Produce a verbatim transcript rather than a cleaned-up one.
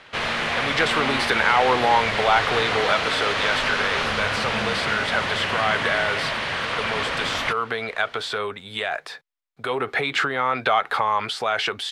And we just released an hour-long Black Label episode yesterday that some listeners have described as the most disturbing episode yet. Go to patreon.com slash